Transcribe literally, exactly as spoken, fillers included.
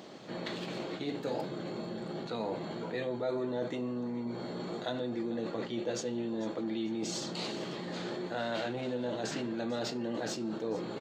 Ito. So, pero bago natin, ano, hindi ko nagpakita sa inyo ng paglinis. Uh, ano yun na ng asin, lamasin ng asin to.